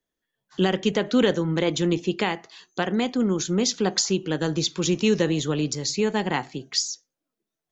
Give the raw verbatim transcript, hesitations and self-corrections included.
L'arquitectura d'ombreig unificat permet un ús més flexible del dispositiu de visualització de gràfics.